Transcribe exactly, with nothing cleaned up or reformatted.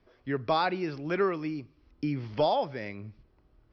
Your body is literally evolving